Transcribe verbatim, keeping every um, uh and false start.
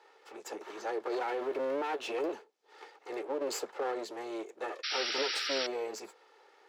Let me take these out. But yeah, I would imagine, and it wouldn't surprise me, that over the next few years, if